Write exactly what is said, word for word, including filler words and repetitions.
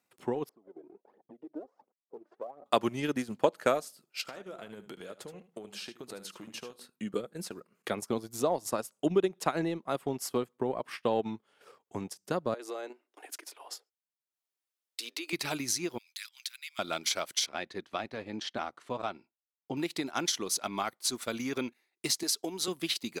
Pro zu gewinnen. Wie geht das? Und zwar abonniere diesen Podcast, schreibe eine Bewertung und schick uns einen Screenshot über Instagram. Ganz genau sieht es aus. Das heißt, unbedingt teilnehmen, iPhone zwölf Pro abstauben und dabei sein. Und jetzt geht's los. Die Digitalisierung der Unternehmerlandschaft schreitet weiterhin stark voran. Um nicht den Anschluss am Markt zu verlieren, ist es umso wichtiger,